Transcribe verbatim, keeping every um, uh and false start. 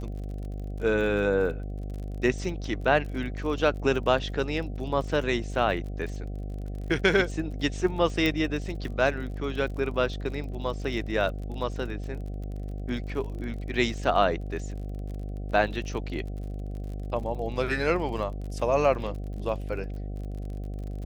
Ee, desin ki ben Ülke Ocakları Başkanıyım, bu masa reise ait desin. Gitsin, gitsin masa yediye desin ki ben Ülke Ocakları Başkanıyım, bu masa yediye, bu masa desin ülke, ülke reise ait desin. Bence çok iyi. Tamam, onlar inanır mı buna? Salarlar mı Muzaffer'e?